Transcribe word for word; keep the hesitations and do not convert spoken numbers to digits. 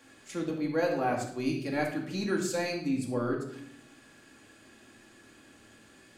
scripture that we read last week. And after Peter saying these words,